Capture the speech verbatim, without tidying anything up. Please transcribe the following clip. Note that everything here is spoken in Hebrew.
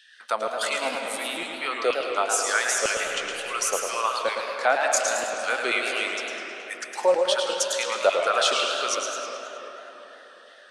את המומחים המובילים ביותר בתעשייה הישראלית שיוכלו לספר לכם כאן אצלנו ובעברית את כל מה שאתם צריכים לדעת על השיווק הזה.